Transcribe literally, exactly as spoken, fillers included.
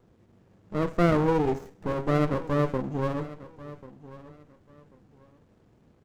How far away is Purba Hotel from here?